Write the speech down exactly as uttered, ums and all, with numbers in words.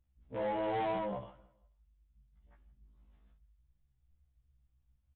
おー。